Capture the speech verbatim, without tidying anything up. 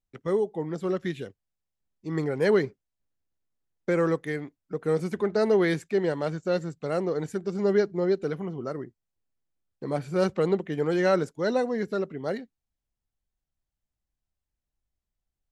el juego con una sola ficha. Y me engrané, güey. Pero lo que, lo que no te estoy contando, güey, es que mi mamá se estaba desesperando. En ese entonces no había, no había teléfono celular, güey. Mi mamá se estaba esperando porque yo no llegaba a la escuela, güey. Yo estaba en la primaria.